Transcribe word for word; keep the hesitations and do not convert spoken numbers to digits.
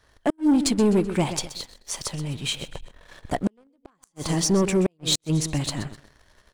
"Only to be regretted," said her ladyship, "that Melinda Bassett has not arranged things better.